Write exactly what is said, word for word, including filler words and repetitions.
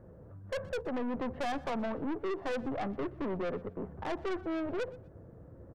Subscribe to my YouTube channel for more easy, healthy and tasty video recipes. I post new videos